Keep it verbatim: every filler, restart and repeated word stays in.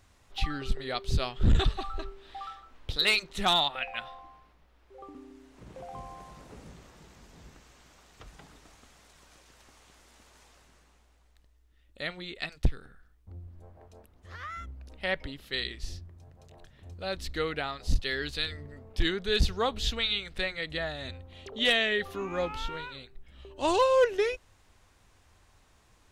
cheers me up, so. Plankton! And we enter. Happy face. Let's go downstairs and do this rope swinging thing again. Yay for rope swinging. Oh, Link!